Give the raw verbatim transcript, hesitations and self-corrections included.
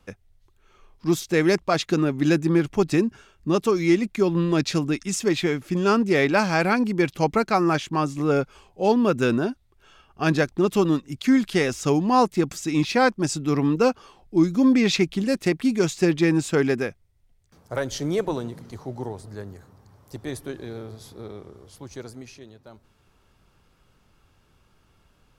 Rus Devlet Başkanı Vladimir Putin, NATO üyelik yolunun açıldığı İsveç ve Finlandiya ile herhangi bir toprak anlaşmazlığı olmadığını, ancak NATO'nun iki ülkeye savunma altyapısı inşa etmesi durumunda uygun bir şekilde tepki göstereceğini söyledi. Раньше не было никаких угроз для них. Теперь в случае размещения там